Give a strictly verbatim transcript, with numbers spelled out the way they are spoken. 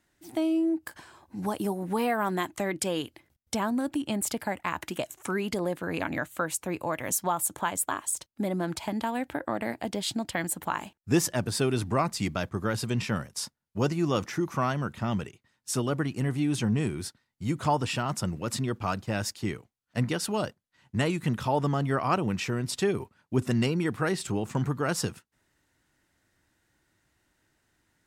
Think what you'll wear on that third date. Download the Instacart app to get free delivery on your first three orders while supplies last. Minimum ten dollars per order. Additional terms apply. This episode is brought to you by Progressive Insurance. Whether you love true crime or comedy, celebrity interviews or news, you call the shots on what's in your podcast queue. And guess what? Now you can call them on your auto insurance too with the Name Your Price tool from Progressive.